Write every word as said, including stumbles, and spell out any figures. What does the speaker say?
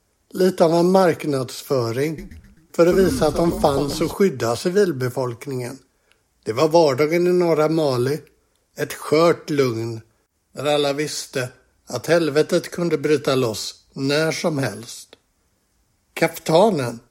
Lite av en marknadsföring för att visa att de fanns och skydda civilbefolkningen. Det var vardagen i norra Mali. Ett skört lugn där alla visste att helvetet kunde bryta loss när som helst. Kaftanen